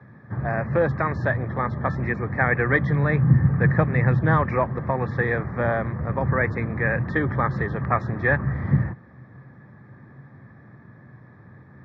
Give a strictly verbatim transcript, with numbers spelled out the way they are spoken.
Uh, first and second class passengers were carried originally. The company has now dropped the policy of, um, of operating uh, two classes of passenger.